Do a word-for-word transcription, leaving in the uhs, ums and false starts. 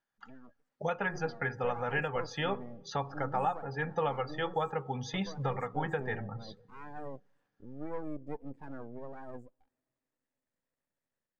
Quatre anys després de la darrera versió, Softcatalà presenta la versió quatre punt sis del recull de termes.